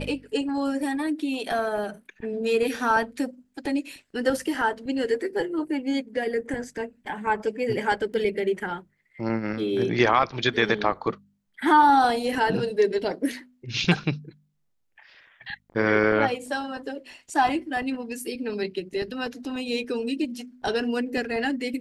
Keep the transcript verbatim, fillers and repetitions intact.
एक एक वो था ना कि आ, मेरे हाथ पता नहीं, मतलब उसके हाथ भी नहीं होते थे, पर वो फिर भी एक डायलॉग था उसका, हाथों के हाथों को लेकर ही था हम्म, कि ये हाथ मुझे दे दे हम्म, ठाकुर। हाँ ये हाथ मुझे दे दे ठाकुर। अ, भाई साहब मतलब सारी पुरानी मूवीज एक नंबर की थी, तो मैं तो तुम्हें यही कहूंगी कि जि- अगर मन कर रहा है ना देख